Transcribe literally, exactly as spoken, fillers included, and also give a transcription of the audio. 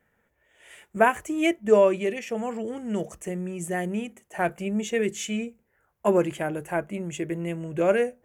وقتی یه دایره شما رو اون نقطه میزنید تبدیل میشه به چی؟ آباریکلا، تبدیل میشه به نمودار